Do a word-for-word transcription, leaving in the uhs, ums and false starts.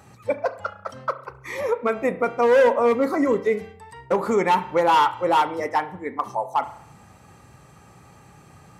มันติดประตูเออไม่ค่อยอยู่จริงแล้วคือนะเวลาเวลามีอาจารย์คนอื่นมาขอความ